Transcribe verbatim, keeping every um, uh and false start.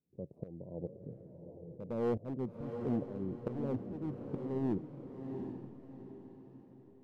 Plattform bearbeiten. Dabei handelt es sich um ein Online-Training